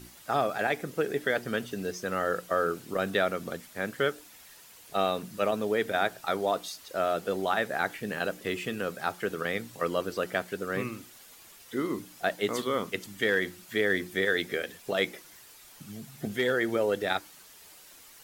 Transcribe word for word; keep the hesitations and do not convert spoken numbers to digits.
Oh, and I completely forgot to mention this in our, our rundown of my Japan trip. Um, but on the way back, I watched uh, the live action adaptation of After the Rain, or Love is Like After the Rain. Mm. Ooh, uh, it's how's that? It's very, very, very good. Like, very well adapted.